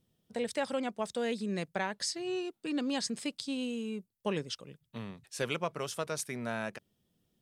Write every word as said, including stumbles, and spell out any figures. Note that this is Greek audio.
Τα τελευταία χρόνια που αυτό έγινε πράξη, είναι μια συνθήκη πολύ δύσκολη. Mm. Σε βλέπα πρόσφατα στην